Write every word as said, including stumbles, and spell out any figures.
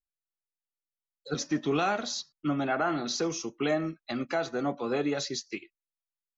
Els titulars nomenaran el seu suplent en cas de no poder-hi assistir.